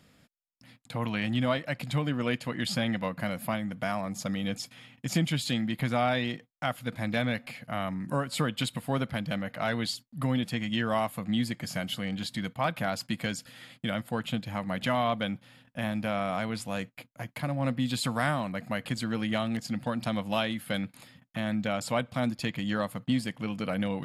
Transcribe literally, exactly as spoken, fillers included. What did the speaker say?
Totally. And, you know, I, I can totally relate to what you're saying about kind of finding the balance. I mean, it's it's interesting because I, after the pandemic, um, or sorry, just before the pandemic, I was going to take a year off of music essentially and just do the podcast because, you know, I'm fortunate to have my job. And and uh, I was like, I kind of want to be just around. Like my kids are really young. It's an important time of life. And And uh, so I'd planned to take a year off of music. Little did I know it